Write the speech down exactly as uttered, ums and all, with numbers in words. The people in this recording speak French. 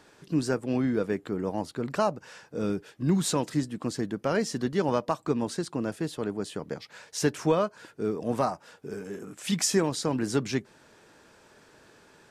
Nous avons eu avec Laurence Goldgrab, euh, nous centristes du Conseil de Paris, c'est de dire on va pas recommencer ce qu'on a fait sur les voies sur berge. Cette fois, euh, on va euh, fixer ensemble les objectifs.